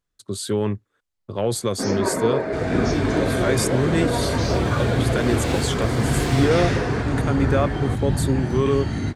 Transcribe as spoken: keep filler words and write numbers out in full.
Diskussion rauslassen müsste. Ich weiß nur nicht, ob ich dann jetzt aus Staffel vier 'n Kandidaten bevorzugen würde